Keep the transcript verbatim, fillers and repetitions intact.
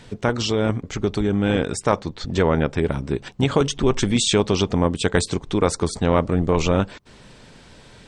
Także przygotujemy statut działania tej Rady. Nie chodzi tu oczywiście o to, że to ma być jakaś struktura skostniała, broń Boże.